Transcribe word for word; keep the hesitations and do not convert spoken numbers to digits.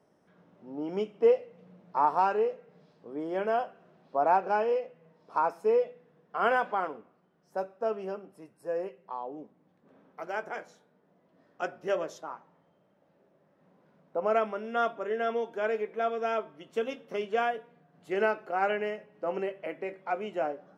निमित्ते आहारे वियण परागाए फासे आणापाणु सत्तविहम जिज्जये आऊं। आ गाथा छे अध्यवसाय। तमारा मनना परिणामो क्यारेक एटला बधा विचलित थई जाय जेना कारणे तमने एटेक आवी जाय